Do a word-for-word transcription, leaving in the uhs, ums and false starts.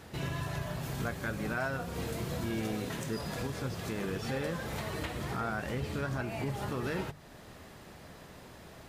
la calidad y de pupusas que desee. Uh, esto es al gusto de